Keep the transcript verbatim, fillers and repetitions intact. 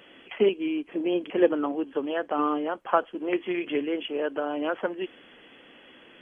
세기 주민 텔레비전 나오고 좀 해다 야 파츠 내주 제례셔다 야 삼지